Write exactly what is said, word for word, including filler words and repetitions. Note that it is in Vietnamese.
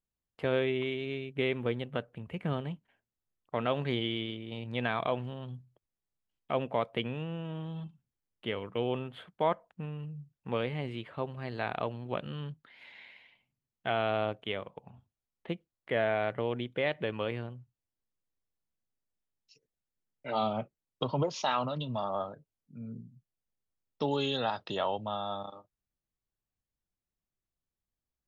chơi game với nhân vật mình thích hơn ấy. Còn ông thì như nào, ông ông có tính kiểu role support mới hay gì không, hay là ông vẫn ờ, kiểu thích uh, role đê pê ét đời mới hơn? Ờ, tôi không biết sao nữa nhưng mà ừm, tôi là kiểu mà